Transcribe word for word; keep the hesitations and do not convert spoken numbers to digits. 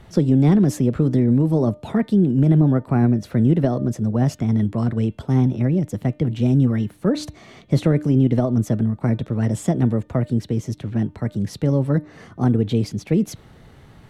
So unanimously approved the removal of parking minimum requirements for new developments in the West End and Broadway plan area. It's effective January first. Historically, new developments have been required to provide a set number of parking spaces to prevent parking spillover onto adjacent streets.